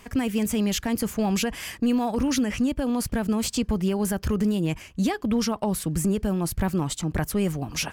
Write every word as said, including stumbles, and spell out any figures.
Jak najwięcej mieszkańców Łomży mimo różnych niepełnosprawności podjęło zatrudnienie. Jak dużo osób z niepełnosprawnością pracuje w Łomży?